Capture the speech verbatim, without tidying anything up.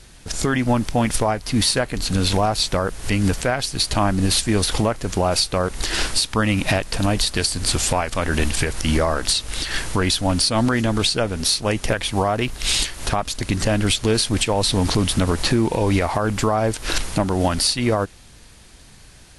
thirty-one point five two seconds in his last start, being the fastest time in this field's collective last start, sprinting at tonight's distance of five hundred fifty yards. Race one summary: number seven, Slatex Roddy, tops the contenders list, which also includes number two, Oya Hard Drive, number one, C R